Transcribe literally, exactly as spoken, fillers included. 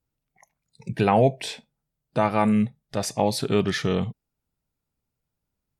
glaubt daran, dass Außerirdische